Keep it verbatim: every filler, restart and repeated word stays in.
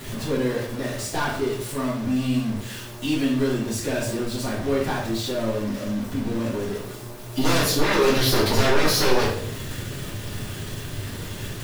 Twitter that stopped it from being even really discussed. It was just like boycott this show, and, and people went with it. Yeah, it's really interesting because I want to say like